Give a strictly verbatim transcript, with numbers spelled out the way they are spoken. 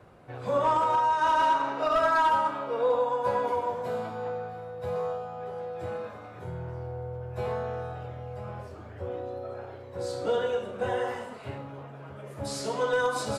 There's money in the bank from someone else's